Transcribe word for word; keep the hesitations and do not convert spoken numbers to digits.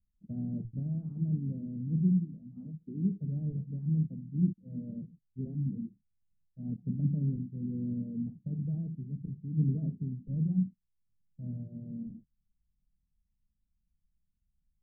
فده عمل موديل معرفش ايه، فده يروح بيعمل تطبيق آه، بيعمل ايه. فتبقى انت ب- محتاج بقى تذاكر طول الوقت ومتابع. ف-